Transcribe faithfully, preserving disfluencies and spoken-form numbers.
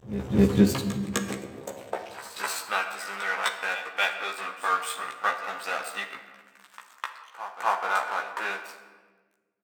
It, it just... It's just not just in there like that. The back goes in first and the front comes out, so you can pop it out like this.